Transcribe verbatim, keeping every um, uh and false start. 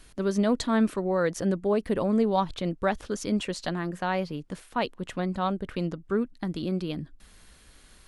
There was no time for words, and the boy could only watch in breathless interest and anxiety the fight which went on between the brute and the Indian.